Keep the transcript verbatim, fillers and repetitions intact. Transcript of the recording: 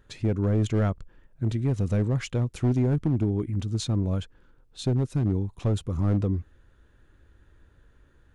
He had raised her up, and together they rushed out through the open door into the sunlight, Sir Nathaniel close behind them.